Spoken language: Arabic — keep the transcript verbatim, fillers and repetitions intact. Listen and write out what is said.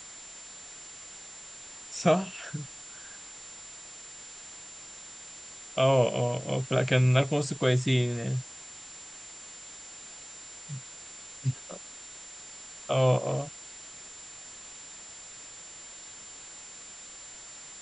صح. اه اه اه فلا كان ألف ونص كويسين يعني. اه اه